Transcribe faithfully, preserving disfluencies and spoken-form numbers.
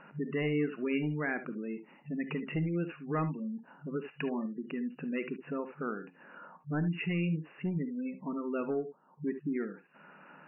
The day is waning rapidly, and a continuous rumbling of a storm begins to make itself heard, unchained seemingly on a level with the earth.